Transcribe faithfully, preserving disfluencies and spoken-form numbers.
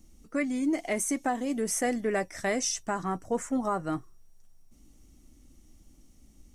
Colline est séparée de celle de la Crèche par un profond ravin.